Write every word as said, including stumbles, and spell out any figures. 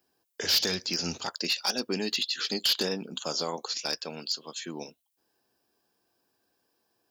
Es stellt diesen praktisch alle benötigte Schnittstellen und Versorgungsleitungen zur Verfügung.